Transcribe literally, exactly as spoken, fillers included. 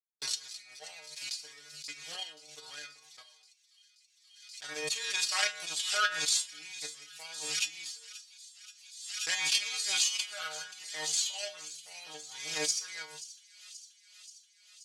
There's anything wrong. He said anything wrong with the Lamb of God. And the two disciples heard him speak, and they followed Jesus. Then Jesus turned and saw them following, and said,